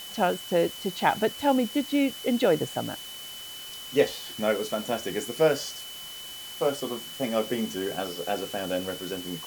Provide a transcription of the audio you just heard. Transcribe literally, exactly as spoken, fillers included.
chance to, to chat. But tell me, did you enjoy the summit? Yes, no, it was fantastic. It's the first first sort of thing I've been to as as a founder and representing